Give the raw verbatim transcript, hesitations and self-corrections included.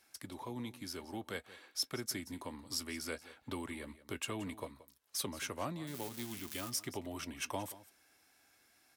duhovniki iz Evrope s predsednikom zveze Dorijem Pečovnikom. Somaševanje je vodil ljubljanski pomožni škof